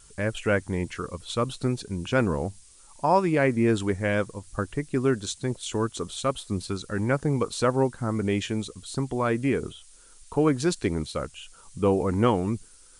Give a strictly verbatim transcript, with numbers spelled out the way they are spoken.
abstract nature of substance in general, all the ideas we have of particular distinct sorts of substances are nothing but several combinations of simple ideas, coexisting in such, though unknown,